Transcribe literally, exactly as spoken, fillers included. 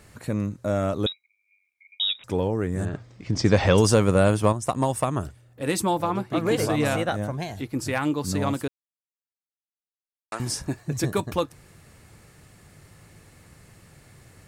Can uh, glory, yeah. yeah. You can see the hills over there as well. Is that Moel-Famau? It is Moel-Famau. Oh, you really? Can see, uh, see that yeah. from here. You can see Anglesey North. on a good. It's a good plug.